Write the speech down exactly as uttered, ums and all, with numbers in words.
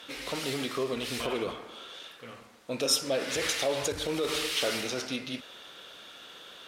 kommt nicht um die Kurve, nicht im ja. Korridor. Genau. Und das mal sechstausendsechshundert Scheiben. Das heißt, die, die